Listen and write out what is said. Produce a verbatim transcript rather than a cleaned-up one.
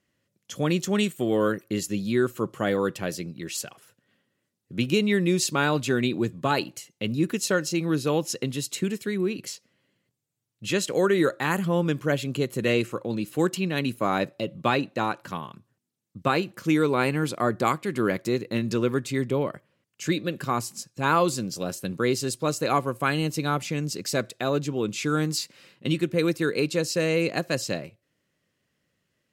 twenty twenty-four is the year for prioritizing yourself. Begin your new smile journey with Byte, and you could start seeing results in just two to three weeks. Just order your at-home impression kit today for only fourteen ninety-five at byte dot com. Byte clear aligners are doctor-directed and delivered to your door. Treatment costs thousands less than braces, plus they offer financing options, accept eligible insurance, and you could pay with your H S A, F S A.